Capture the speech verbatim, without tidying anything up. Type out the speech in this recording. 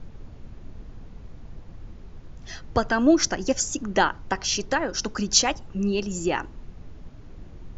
Потому что я всегда так считаю, что кричать нельзя.